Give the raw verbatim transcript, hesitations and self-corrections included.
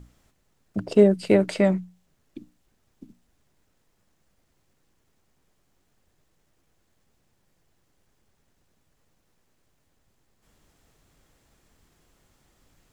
Okay, okay, okay.